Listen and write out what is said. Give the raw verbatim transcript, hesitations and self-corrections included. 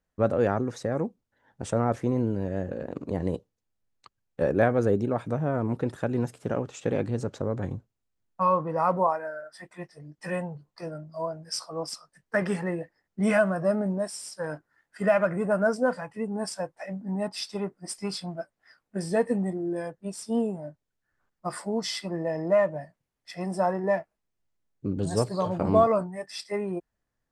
بدأوا يعلوا في سعره عشان عارفين ان آه، يعني آه، لعبة زي دي لوحدها ممكن تخلي ناس كتير قوي تشتري أجهزة بسببها يعني. اه بيلعبوا على فكرة الترند كده، ان هو الناس خلاص هتتجه ليها ليها ما دام الناس آه، في لعبة جديدة نازلة، فأكيد الناس هتحب إن هي تشتري بلاي ستيشن بقى، بالذات إن البي سي مفهوش اللعبة، مش هينزل عليه اللعبة. الناس بالظبط تبقى فهم. مجبرة إن هي تشتري